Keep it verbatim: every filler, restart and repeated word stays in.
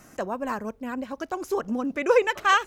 แต่ว่าเวลารดน้ำเนี่ยเขาก็ต้องสวดมนต์ไปด้วยนะคะ